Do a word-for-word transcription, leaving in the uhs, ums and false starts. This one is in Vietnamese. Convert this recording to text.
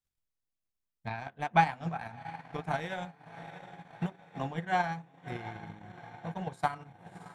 Là là bảng á bạn, tôi thấy, ơ, lúc nó mới ra thì nó có màu xanh.